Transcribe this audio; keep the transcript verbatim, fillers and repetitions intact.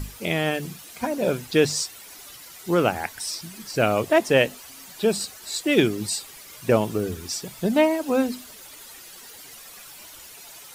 and kind of just relax. So that's it. Just snooze, don't lose. And that was